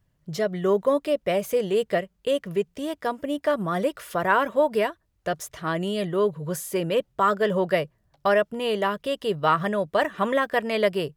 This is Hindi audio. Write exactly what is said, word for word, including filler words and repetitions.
जब लोगों के पैसे लेकर एक वित्तीय कंपनी का मालिक फरार हो गया तब स्थानीय लोग गुस्से में पागल हो गए और अपने इलाके के वाहनों पर हमला करने लगे।